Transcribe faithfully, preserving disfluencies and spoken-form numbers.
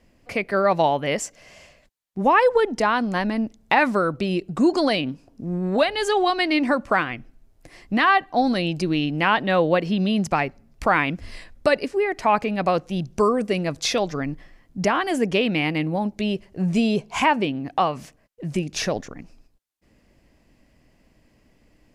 kicker of all this. Why would Don Lemon ever be Googling, when is a woman in her prime? Not only do we not know what he means by prime, but if we are talking about the birthing of children, Don is a gay man and won't be the having of the children.